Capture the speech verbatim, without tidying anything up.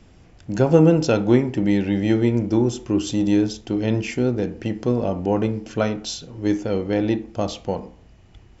governments are going to be reviewing those procedures to ensure that people are boarding flights with a valid passport